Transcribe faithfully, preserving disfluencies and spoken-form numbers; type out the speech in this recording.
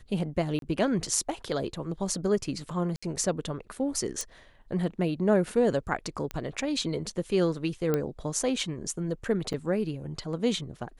He had barely begun to speculate on the possibilities of harnessing subatomic forces, and had made no further practical penetration into the field of ethereal pulsations than the primitive radio and television of that